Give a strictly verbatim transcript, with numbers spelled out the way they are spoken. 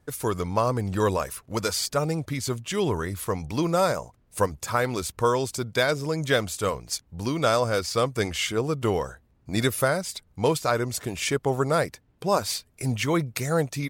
For the mom in your life with a stunning piece of jewelry from Blue Nile. From timeless pearls to dazzling gemstones, Blue Nile has something she'll adore. Need it fast? Most items can ship overnight. Plus, enjoy guaranteed